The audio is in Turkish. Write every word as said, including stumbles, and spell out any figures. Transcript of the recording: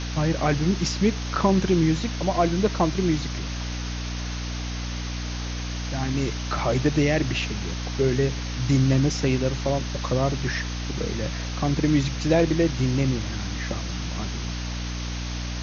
Hayır, albümün ismi Country Music ama albümde Country Music yok. Yani kayda değer bir şey yok. Böyle dinleme sayıları falan o kadar düşüktü böyle. Country müzikçiler bile dinlemiyor yani şu an.